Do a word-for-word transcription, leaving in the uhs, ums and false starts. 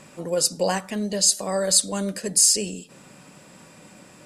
was blackened as far as one could see.